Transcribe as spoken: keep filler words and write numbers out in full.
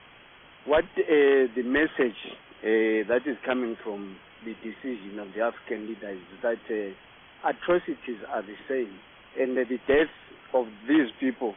what uh, the message uh, that is coming from the decision of the African leaders is that uh, atrocities are the same, and uh, the deaths of these people